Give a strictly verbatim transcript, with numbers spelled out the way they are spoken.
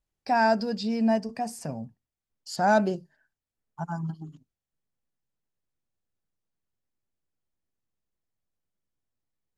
Mercado de na educação, sabe? Ah,